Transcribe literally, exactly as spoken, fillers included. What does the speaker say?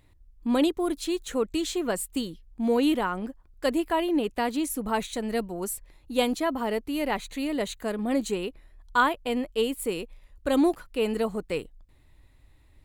मणिपूरची छोटीशी वस्ती मोईरांग कधीकाळी नेताजी सुभाषचंद्र बोस यांच्या भारतीय राष्ट्रीय लष्कर म्हणजे आयएनएचे प्रमुख केंद्र होते.